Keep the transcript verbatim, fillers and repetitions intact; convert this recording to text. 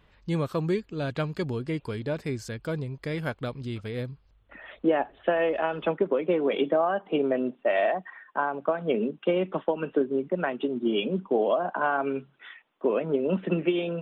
Nhưng mà không biết là trong cái buổi gây quỹ đó thì sẽ có những cái hoạt động gì vậy em? Dạ, yeah, so um, trong cái buổi gây quỹ đó thì mình sẽ um, có những cái performances, những cái màn trình diễn của um, của những sinh viên